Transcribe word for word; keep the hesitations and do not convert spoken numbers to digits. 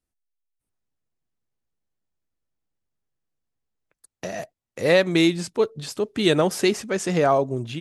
É, é meio dispo- distopia. Não sei se vai ser real algum dia,